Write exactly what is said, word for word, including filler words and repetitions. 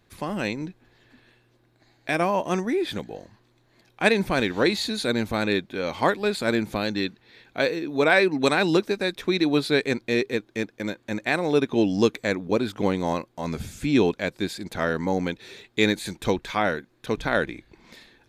find at all unreasonable. I didn't find it racist. I didn't find it uh, heartless. I didn't find it. I, what I when I looked at that tweet, it was a, an, a, an, an an analytical look at what is going on on the field at this entire moment in its totality.